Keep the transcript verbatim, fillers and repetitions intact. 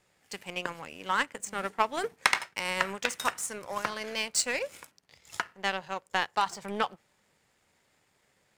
depending on what you like. It's not a problem. And we'll just pop some oil in there too. And that'll help that butter from not